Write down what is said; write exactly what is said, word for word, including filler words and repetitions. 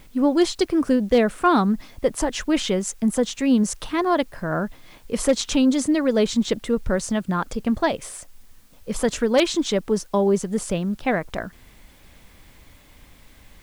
You will wish to conclude therefrom that such wishes and such dreams cannot occur if such changes in the relationship to a person have not taken place, if such relationship was always of the same character.